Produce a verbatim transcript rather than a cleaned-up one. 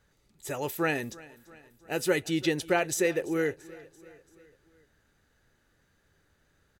Tell a friend. That's right, D Gen's proud to say that we're